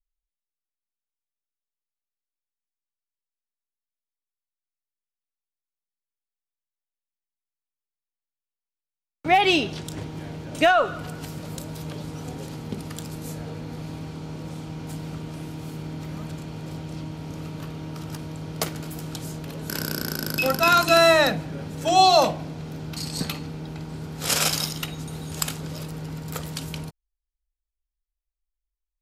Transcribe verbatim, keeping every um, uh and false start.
Ready, go! four thousand, full!